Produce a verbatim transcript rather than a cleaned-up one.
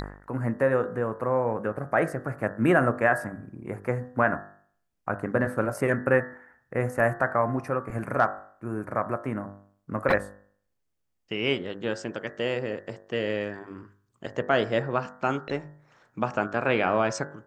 con gente de, de, otro, de otros países, pues que admiran lo que hacen. Y es que, bueno, aquí en Venezuela siempre eh, se ha destacado mucho lo que es el rap, el rap latino, ¿no crees? Sí, yo, yo siento que este, este, este país es bastante, bastante arraigado a esa cultura.